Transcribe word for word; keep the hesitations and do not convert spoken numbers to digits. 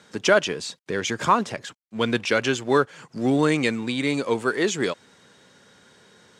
the judges. There's your context. When the judges were ruling and leading over Israel.